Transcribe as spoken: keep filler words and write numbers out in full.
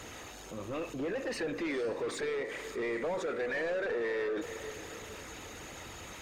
Uh-huh. Y en este sentido, José, eh, vamos a tener eh,